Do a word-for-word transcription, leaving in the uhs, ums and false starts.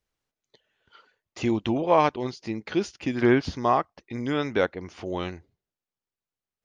Theodora hat uns den Christkindlesmarkt in Nürnberg empfohlen.